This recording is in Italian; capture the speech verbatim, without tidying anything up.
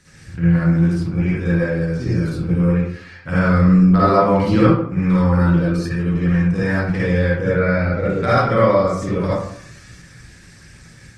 delle superiori, delle, sì, delle superiori um, ballavo anch'io, non a livello serio ovviamente, anche per, per l'età, però sì, lo fa.